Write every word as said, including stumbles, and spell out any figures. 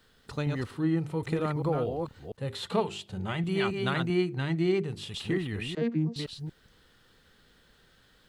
Claim your free info kit on gold. Text COAST to ninety-eight ninety-eight ninety-eight and secure your shit.